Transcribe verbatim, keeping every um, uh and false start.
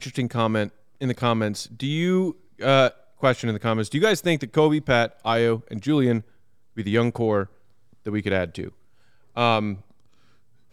interesting comment in the comments. Do you uh, question in the comments? Do you guys think that Kobe, Pat, Ayo, and Julian be the young core that we could add to? Um,